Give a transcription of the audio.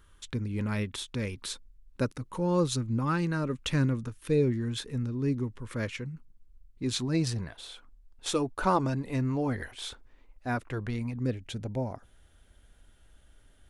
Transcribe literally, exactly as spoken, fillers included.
in the United States that the cause of nine out of ten of the failures in the legal profession is laziness, so common in lawyers after being admitted to the bar.